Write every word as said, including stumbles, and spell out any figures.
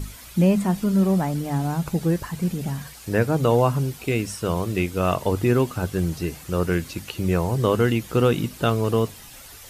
내 자손으로 말미암아 복을 받으리라. 내가 너와 함께 있어 네가 어디로 가든지 너를 지키며 너를 이끌어 이 땅으로